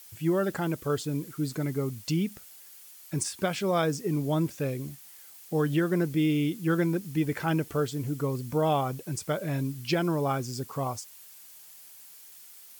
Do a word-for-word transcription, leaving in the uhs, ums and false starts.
If you are the kind of person who's going to go deep and specialize in one thing, or you're going to be you're going to be the kind of person who goes broad and spe- and generalizes across